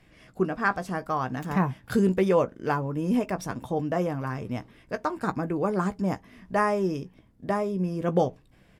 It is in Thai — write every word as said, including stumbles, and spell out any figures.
คุณภาพประชากรนะคะคืนประโยชน์เหล่านี้ให้กับสังคมได้อย่างไรเนี่ยก็ต้องกลับมาดูว่ารัฐเนี่ยได้ได้มีระบบ